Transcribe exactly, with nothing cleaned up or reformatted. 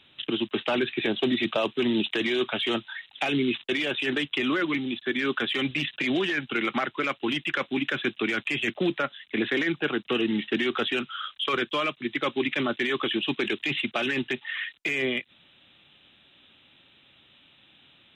presupuestales que se han solicitado por el Ministerio de Educación al Ministerio de Hacienda y que luego el Ministerio de Educación distribuye dentro del marco de la política pública sectorial que ejecuta el excelente rector del Ministerio de Educación, sobre toda la política pública en materia de educación superior principalmente, eh,